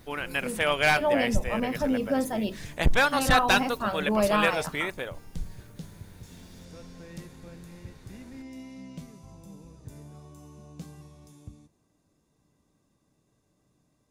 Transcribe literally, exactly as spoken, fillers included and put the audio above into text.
un nerfeo grande a este Legendary Spirit. Espero no sea tanto como le pasó al Legendary Spirit, pero